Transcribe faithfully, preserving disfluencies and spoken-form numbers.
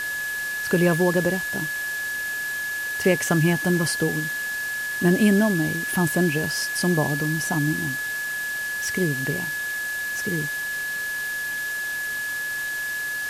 Skulle jag våga berätta? Tveksamheten var stor, men inom mig fanns en röst som bad om sanningen. Skriv, Bea. Skriv.